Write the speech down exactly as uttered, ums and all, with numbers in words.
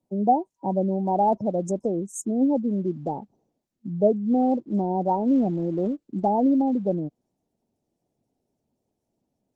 ಇಂದ ಅವನು ಮರಾಠರ ಜೊತೆ ಸ್ನೇಹದಿಂದಿದ್ದ ಬೆಗ್ನೋರ್ ನ ರಾಣಿಯ ಮೇಲೆ ದಾಳಿ ಮಾಡಿದನು.